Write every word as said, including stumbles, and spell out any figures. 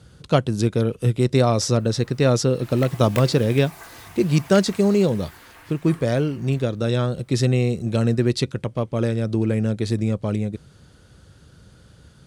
ਘੱਟ ਜ਼ਿਕਰ ਕਿ ਇਤਿਹਾਸ ਸਾਡਾ ਸਿੱਖ ਇਤਿਹਾਸ ਇਕੱਲਾ ਕਿਤਾਬਾਂ 'ਚ ਰਹਿ ਗਿਆ ਕਿ ਗੀਤਾਂ 'ਚ ਕਿਉਂ ਨਹੀਂ ਆਉਂਦਾ। ਫਿਰ ਕੋਈ ਪਹਿਲ ਨਹੀਂ ਕਰਦਾ ਜਾਂ ਕਿਸੇ ਨੇ ਗਾਣੇ ਦੇ ਵਿੱਚ ਇੱਕ ਟੱਪਾ ਪਾ ਲਿਆ ਜਾਂ ਦੋ ਲਾਈਨਾਂ ਕਿਸੇ ਦੀਆਂ ਪਾ ਲਈਆਂ।